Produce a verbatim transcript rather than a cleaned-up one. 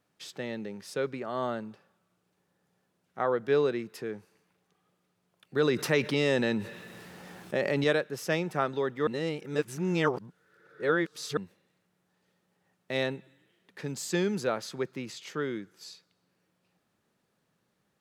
understanding, so beyond our ability to really take in, and and yet at the same time, Lord, your name is very certain and consumes us with these truths.